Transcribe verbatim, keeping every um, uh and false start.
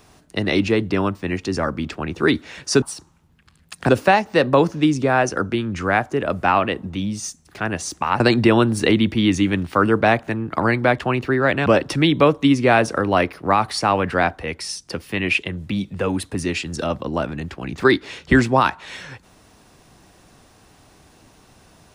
and A J Dillon finished as R B twenty-three. So the fact that both of these guys are being drafted about at these kind of spots, I think Dillon's A D P is even further back than running back twenty-three right now. But to me, both these guys are like rock solid draft picks to finish and beat those positions of eleven and twenty-three. Here's why.